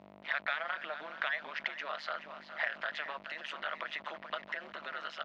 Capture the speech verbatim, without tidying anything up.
ह्या कारणाक लागून कांय गोष्टी ज्यो आसात हेल्थाच्या बाबतींत सुदारपाची खूब अत्यंत गरज आसा.